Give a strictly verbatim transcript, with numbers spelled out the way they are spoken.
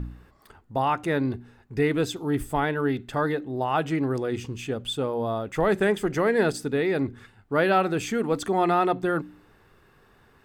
Bakken Davis Refinery target lodging relationship. So, uh, Troy, thanks for joining us today. And right out of the chute, what's going on up there?